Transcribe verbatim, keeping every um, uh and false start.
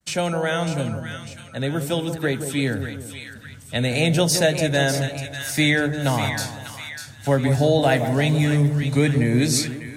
shone around them, and they were filled with great fear. And the angel said to them, "Fear not, for behold, I bring you good news